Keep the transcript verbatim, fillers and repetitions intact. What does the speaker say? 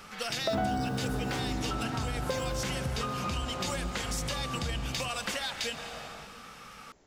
The handle, a different angle, like graveyard skipping, money gripping, staggering, ball tapping.